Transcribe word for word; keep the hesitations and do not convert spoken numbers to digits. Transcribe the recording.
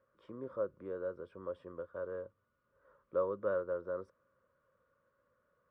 کی میخواد بیاد ازشون ماشین بخره؟ لابد برادر زن